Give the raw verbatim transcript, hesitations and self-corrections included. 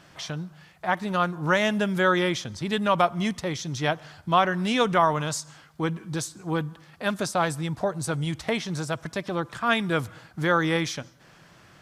acting on random variations. He didn't know about mutations yet. Modern neo-Darwinists would, dis, would emphasize the importance of mutations as a particular kind of variation.